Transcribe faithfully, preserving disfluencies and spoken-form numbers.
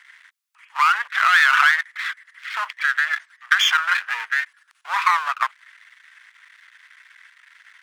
maalintii ay ahayd sabtidii bisha lixdeedii waxaa la qabtay